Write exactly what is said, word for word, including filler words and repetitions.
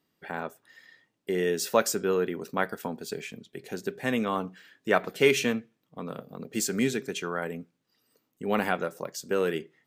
have is flexibility with microphone positions, because depending on the application, on the, on the piece of music that you're writing, you want to have that flexibility.